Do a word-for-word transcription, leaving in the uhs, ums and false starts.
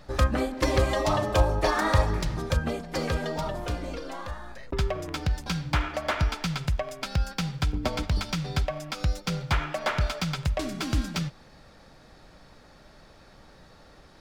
Mettez-vous en contact, mettez-vous en feeling là.